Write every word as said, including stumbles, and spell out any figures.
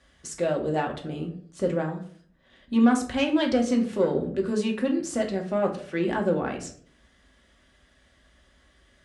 "Skirt without me," said Ralph. "You must pay my debt in full, because you couldn't set her father free otherwise."